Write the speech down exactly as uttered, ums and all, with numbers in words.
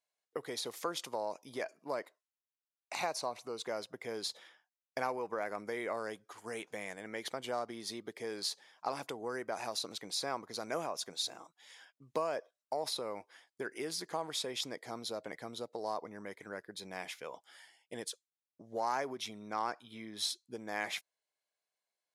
Okay, so first of all, yeah, like, hats off to those guys because, and I will brag on them, they are a great band, and it makes my job easy because I don't have to worry about how something's going to sound because I know how it's going to sound. But also, there is the conversation that comes up, and it comes up a lot when you're making records in Nashville, and it's, why would you not use the Nashville